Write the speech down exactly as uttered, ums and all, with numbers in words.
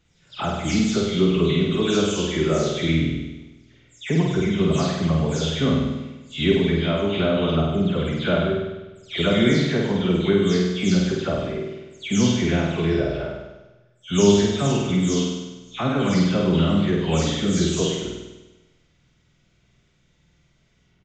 Agiliza y otro miembro de la sociedad civil. Hemos pedido la máxima moderación y hemos dejado claro a la Junta Militar que la violencia contra el pueblo es inaceptable y no será tolerada. Los Estados Unidos han organizado una amplia coalición de socios